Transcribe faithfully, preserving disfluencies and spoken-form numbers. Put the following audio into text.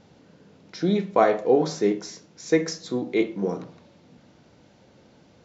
three five O six six two eight one